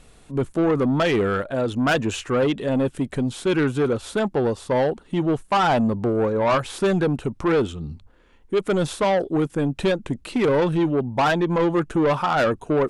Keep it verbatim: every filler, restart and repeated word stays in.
before the mayor as magistrate, and if he considers it a simple assault, he will fine the boy or send him to prison. If an assault with intent to kill, he will bind him over to a higher court